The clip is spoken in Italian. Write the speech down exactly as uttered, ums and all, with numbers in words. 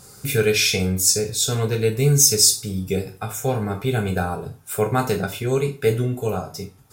Le infiorescenze sono delle dense spighe a forma piramidale, formate da fiori peduncolati.